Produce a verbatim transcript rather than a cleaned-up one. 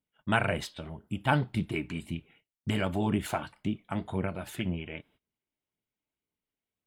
ma restano i tanti debiti dei lavori fatti ancora da finire.